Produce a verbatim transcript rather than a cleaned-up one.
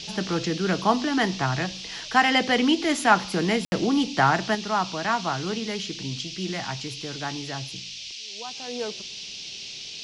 această procedură complementară care le permite să acționeze unitar pentru a apăra valorile și principiile acestei organizații.